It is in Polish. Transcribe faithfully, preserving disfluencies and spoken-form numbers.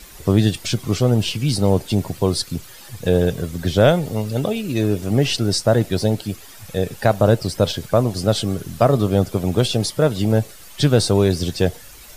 powiedzieć, przypruszonym siwizną odcinku Polski w grze. No i w myśl starej piosenki kabaretu starszych panów z naszym bardzo wyjątkowym gościem sprawdzimy, czy wesołe jest życie